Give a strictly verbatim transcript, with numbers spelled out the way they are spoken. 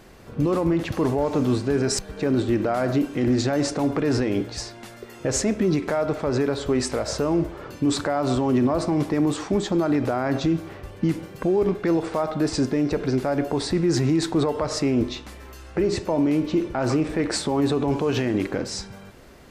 Normalmente por volta dos dezessete anos de idade eles já estão presentes. É sempre indicado fazer a sua extração nos casos onde nós não temos funcionalidade e por, pelo fato desses dentes apresentarem possíveis riscos ao paciente, principalmente as infecções odontogênicas.